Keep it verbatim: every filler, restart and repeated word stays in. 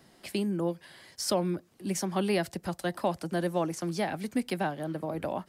kvinnor som liksom har levt i patriarkatet när det var liksom jävligt mycket värre än det var idag.